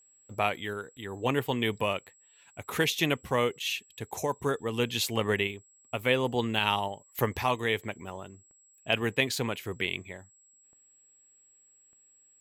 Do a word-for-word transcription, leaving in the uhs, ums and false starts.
about your, your wonderful new book, A Christian Approach to Corporate Religious Liberty, available now from Palgrave Macmillan. Edward, thanks so much for being here.